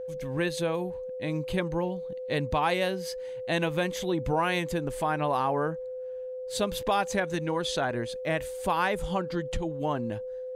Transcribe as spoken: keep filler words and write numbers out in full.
Rizzo and Kimbrel and Baez and eventually Bryant in the final hour. Some spots have the Northsiders at five hundred to one